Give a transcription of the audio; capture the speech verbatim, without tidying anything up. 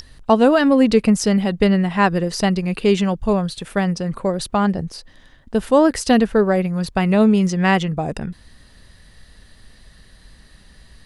Although Emily Dickinson had been in the habit of sending occasional poems to friends and correspondents, the full extent of her writing was by no means imagined by them.